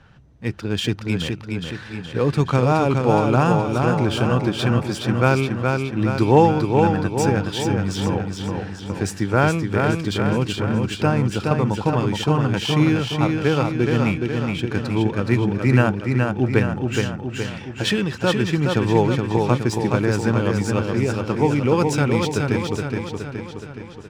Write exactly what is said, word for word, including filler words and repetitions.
את רשת ג' לאות הוקרה על פועלה הוחלט לשנות את שם הפסטיבל לדרור למנצח של מזמור. הפסטיבל ב-אלף תשע מאות שמונים ושתיים זכה במקום הראשון השיר הפרח בגני שכתבו אביב מדינה ובן. השיר נכתב לפי מישבורי, כוכב פסטיבלי הזמר המזרחי, אך תבורי לא רצה להשתתף.